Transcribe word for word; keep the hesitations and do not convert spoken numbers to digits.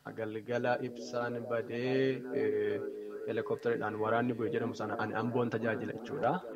galgala ibsaan badee helikopteriidhaan waraanni bu'ee jedhamu sana ani amboon tajaajila jechuudha.